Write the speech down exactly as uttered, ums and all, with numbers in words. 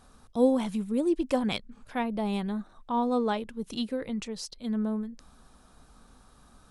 "Oh, have you really begun it?" cried Diana, all alight with eager interest in a moment.